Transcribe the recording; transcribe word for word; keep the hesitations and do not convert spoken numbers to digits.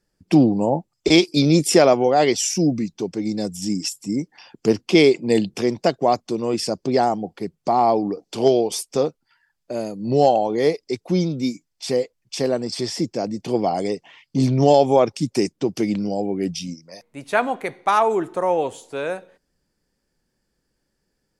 trentuno e inizia a lavorare subito per i nazisti, perché nel trentaquattro noi sappiamo che Paul Trost eh, muore e quindi c'è, c'è la necessità di trovare il nuovo architetto per il nuovo regime. Diciamo che Paul Trost